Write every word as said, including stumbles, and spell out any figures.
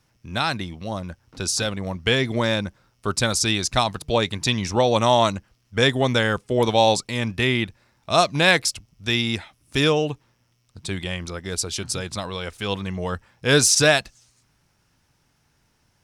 ninety-one to seventy-one. Big win for Tennessee as conference play continues rolling on. Big one there for the Vols indeed. Up next, the field, the two games, I guess I should say, it's not really a field anymore, is set.